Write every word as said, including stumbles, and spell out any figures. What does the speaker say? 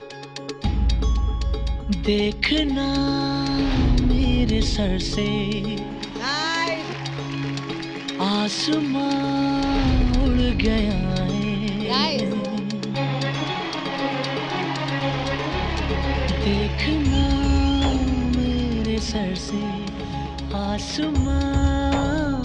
देखना मेरे सर से आसमां उड़ गया है। देखना मेरे सर से आसमां